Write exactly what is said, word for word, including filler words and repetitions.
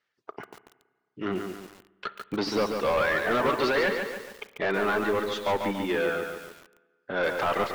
إمم. بالضبط آه، يعني أنا برضه زيّك، يعني أنا عندي برضه صحابي آآ اتعرّفت